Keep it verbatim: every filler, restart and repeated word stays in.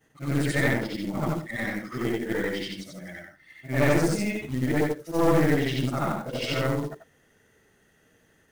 understand what you want and create variations on there. And as a seed, you get four variations on it that show